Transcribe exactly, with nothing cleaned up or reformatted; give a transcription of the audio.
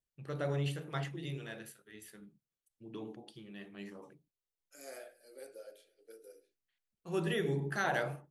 Um protagonista masculino, né? Dessa vez mudou um pouquinho, né? Mais jovem. É, é verdade, é verdade. Rodrigo, cara,